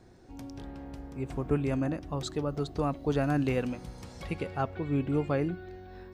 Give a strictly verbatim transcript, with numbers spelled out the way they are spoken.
ये फ़ोटो लिया मैंने और उसके बाद दोस्तों आपको जाना लेयर में। ठीक है, आपको वीडियो फाइल